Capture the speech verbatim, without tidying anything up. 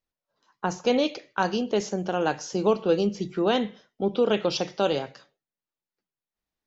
Azkenik, aginte zentralak zigortu egin zituen muturreko sektoreak.